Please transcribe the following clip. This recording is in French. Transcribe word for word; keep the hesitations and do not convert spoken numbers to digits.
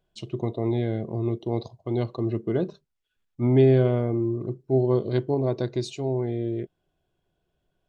surtout quand on est euh, en auto-entrepreneur comme je peux l'être. Mais euh, pour répondre à ta question et